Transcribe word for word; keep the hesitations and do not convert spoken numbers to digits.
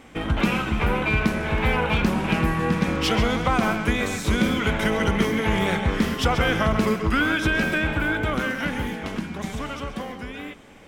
Je me baladais sous le coup de minuit, j'avais un peu bu, j'étais plutôt aigri, quand soudain j'entendis